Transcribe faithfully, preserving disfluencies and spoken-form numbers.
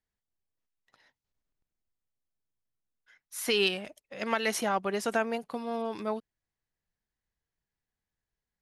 Sí, es más leseado, por eso también como me gusta.